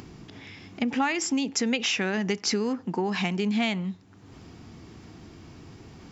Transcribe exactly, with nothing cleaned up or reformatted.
Employers need to make sure the two go hand in hand.